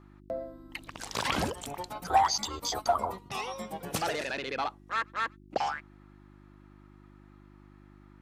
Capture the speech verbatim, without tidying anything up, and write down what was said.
Class teacher tunnel.